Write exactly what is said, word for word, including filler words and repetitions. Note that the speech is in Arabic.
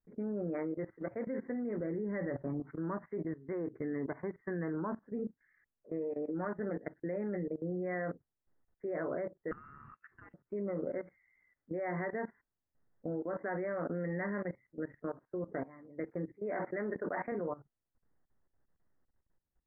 في يعني، بس بحب الفيلم يبقى ليه هدف، يعني في المصري بالذات، لأن بحس إن المصري آه، معظم الأفلام اللي هي في أوقات كتير ما بيبقاش ليها هدف، وبطلع بيها منها مش مش مبسوطة يعني، لكن في أفلام بتبقى حلوة.